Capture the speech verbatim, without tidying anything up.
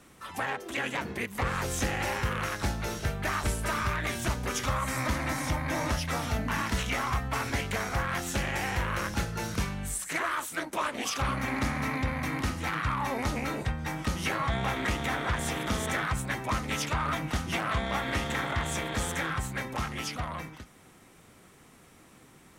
Wypiję piwaczek, dostanie co pućkom, ach jebany garażek z krasnym paniczkom. Jebany garażek z krasnym paniczkom, jebany garażek z krasnym paniczkom.